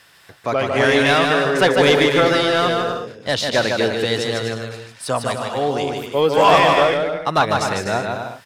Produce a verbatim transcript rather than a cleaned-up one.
Fucking like, hair, you know? It's like wavy curly, you know? Yeah, she's got a good face and everything. So I'm like, holy. What was her name, Doug? I'm not gonna say that.